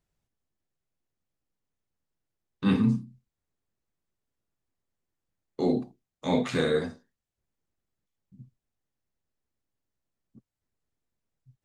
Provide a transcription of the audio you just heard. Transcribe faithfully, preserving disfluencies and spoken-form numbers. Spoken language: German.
Mhm. Oh, okay.